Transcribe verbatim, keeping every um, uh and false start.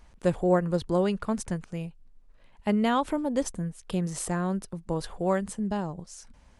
The horn was blowing constantly, and now from a distance came the sounds of both horns and bells.